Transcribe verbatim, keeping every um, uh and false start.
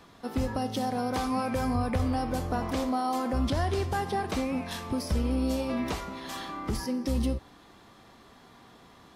Love you pacar orang odong-odong, nabrak paku, mau dong jadi pacarku. Pusing, pusing tujuh